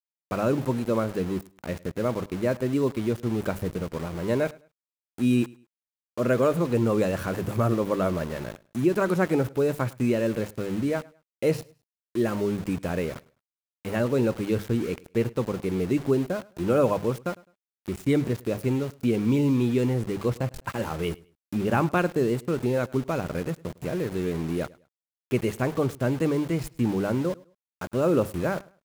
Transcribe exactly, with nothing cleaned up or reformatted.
para dar un poquito más de luz a este tema, porque ya te digo que yo soy muy cafetero por las mañanas y os reconozco que no voy a dejar de tomarlo por las mañanas. Y otra cosa que nos puede fastidiar el resto del día es la multitarea. En algo en lo que yo soy experto, porque me doy cuenta, y no lo hago aposta, que siempre estoy haciendo cien mil millones de cosas a la vez. Y gran parte de esto lo tiene la culpa las redes sociales de hoy en día, que te están constantemente estimulando a toda velocidad.